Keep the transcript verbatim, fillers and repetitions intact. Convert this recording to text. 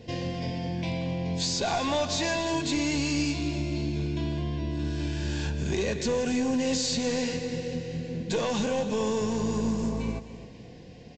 v samote ľudí. Vietor ju nesie do hrobov.